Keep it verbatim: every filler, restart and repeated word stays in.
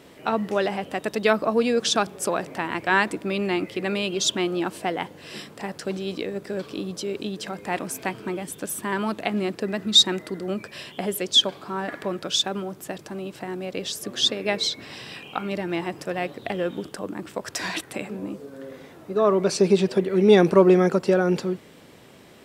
Abból lehet, tehát hogy ahogy ők satszolták, hát itt mindenki, de mégis mennyi a fele. Tehát, hogy így, ők, ők így, így határozták meg ezt a számot, ennél többet mi sem tudunk, ehhez egy sokkal pontosabb módszertani felmérés szükséges, ami remélhetőleg előbb-utóbb meg fog történni. Még arról beszél kicsit, hogy, hogy milyen problémákat jelent, hogy